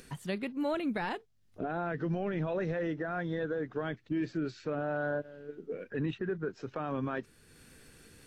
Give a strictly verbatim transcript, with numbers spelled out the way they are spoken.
Ambassador. Good morning, Brad. Uh, good morning, Holly. How are you going? Yeah, the Grain Producers uh, Initiative, it's the Farmer Mate